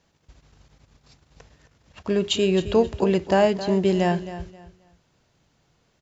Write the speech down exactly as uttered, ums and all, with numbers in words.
включи ютуб улетают дембеля